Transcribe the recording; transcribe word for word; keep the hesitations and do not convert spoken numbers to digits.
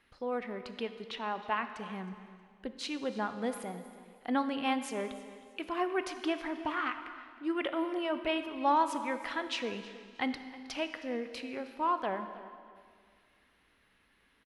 implored her to give the child back to him, but she would not listen, and only answered, "If I were to give her back, you would only obey the laws of your country and take her to your father."